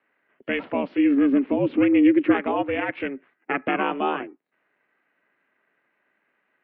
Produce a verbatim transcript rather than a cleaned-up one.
Baseball season is in full swing, and you can track all the action at BetOnline.